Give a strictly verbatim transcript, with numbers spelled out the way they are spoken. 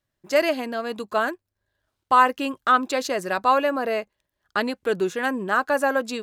खंयचें रे हें नवें दुकान? पार्किंग आमच्या शेजरा पावलें मरे, आनी प्रदूशणान नाका जालो जीव.